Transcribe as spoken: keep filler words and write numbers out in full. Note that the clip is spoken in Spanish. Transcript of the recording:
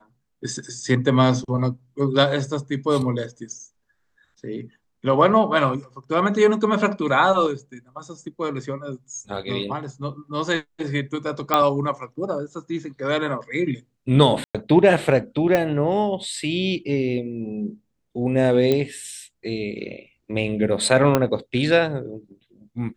se siente más, bueno, estos tipos de molestias. Sí. Lo bueno, bueno, efectivamente yo nunca me he fracturado, este, nada más esos tipos de lesiones ah, normales. No, no sé si tú te ha tocado una fractura, esas dicen que duelen horrible. No, fractura, fractura no, sí, eh, una vez eh, me engrosaron una costilla, un